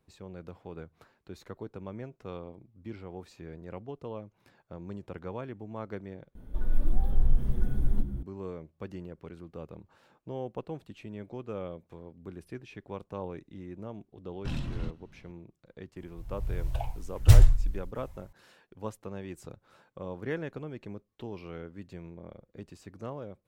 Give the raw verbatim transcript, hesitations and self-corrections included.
комиссионные доходы. То есть в какой-то момент биржа вовсе не работала, мы не торговали бумагами, было падение по результатам. Но потом в течение года были следующие кварталы, и нам удалось, в общем, эти результаты забрать себе обратно, восстановиться. В реальной экономике мы тоже видим эти сигналы,